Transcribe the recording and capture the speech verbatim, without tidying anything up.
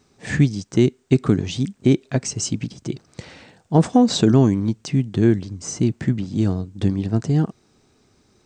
fluidité, écologie et accessibilité. En France, selon une étude de l'INSEE publiée en deux mille vingt et un,